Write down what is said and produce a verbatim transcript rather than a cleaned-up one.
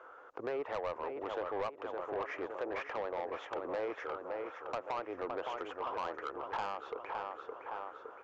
The maid, however, was interrupted before she had finished telling all this to the Major by finding her mistress behind her in the passage.